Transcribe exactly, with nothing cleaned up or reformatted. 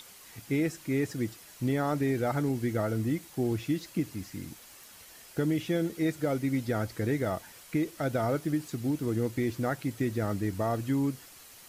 ਇਸ ਕੇਸ ਵਿੱਚ ਨਿਆਂ ਦੇ ਰਾਹ ਨੂੰ ਵਿਗਾੜਨ ਦੀ ਕੋਸ਼ਿਸ਼ ਕੀਤੀ ਸੀ। ਕਮਿਸ਼ਨ ਇਸ ਗੱਲ ਦੀ ਵੀ ਜਾਂਚ ਕਰੇਗਾ ਕਿ ਅਦਾਲਤ ਵਿੱਚ ਸਬੂਤ ਵਜੋਂ ਪੇਸ਼ ਨਾ ਕੀਤੇ ਜਾਣ ਦੇ ਬਾਵਜੂਦ